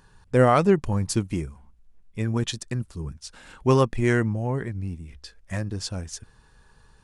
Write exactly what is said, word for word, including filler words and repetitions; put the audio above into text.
There are other points of view in which its influence will appear more immediate and decisive.